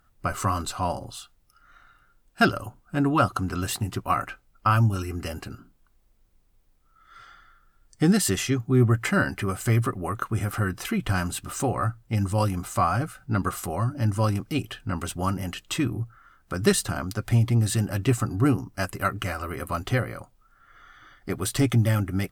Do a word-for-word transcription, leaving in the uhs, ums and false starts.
by Frans Hals. Hello, and welcome to Listening to Art. I'm William Denton. In this issue, we return to a favorite work we have heard three times before in Volume five, Number four, and Volume eight, Numbers one and two, but this time the painting is in a different room at the Art Gallery of Ontario. It was taken down to make